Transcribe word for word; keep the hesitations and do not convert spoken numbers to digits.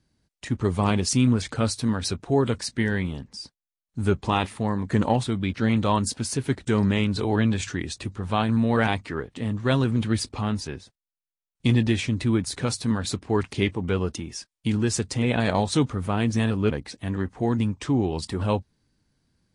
to provide a seamless customer support experience. The platform can also be trained on specific domains or industries to provide more accurate and relevant responses. In addition to its customer support capabilities, Elicit A I also provides analytics and reporting tools to help